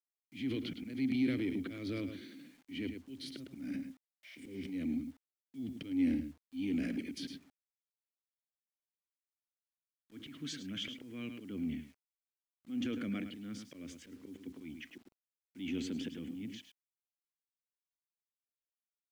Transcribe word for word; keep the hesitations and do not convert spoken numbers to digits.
Život nevybíravě ukázal, že podstatné jsou v něm úplně jiné věci. Potichu jsem našlapoval po domě. Manželka Martina spala s dcerkou v pokojíčku. Blížil jsem se dovnitř